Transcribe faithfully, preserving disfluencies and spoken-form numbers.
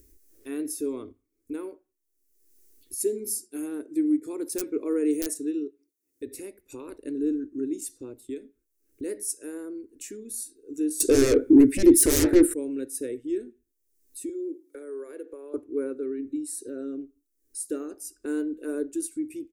and so on. Now, since uh, the recorded sample already has a little attack part and a little release part here, let's um, choose this uh, repeated cycle from, let's say, here to uh, right about where the release um, starts, and uh, just repeat